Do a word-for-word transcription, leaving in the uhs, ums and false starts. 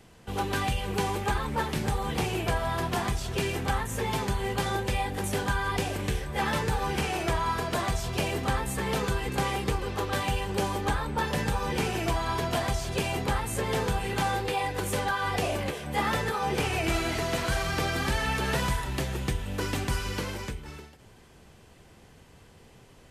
По моим губам пахнули бабочки, поцелуй волне танцевали, тонули бабочки, поцелуй твои губы. По моим губам пахнули бабочки, поцелуй волне танцевали, тонули.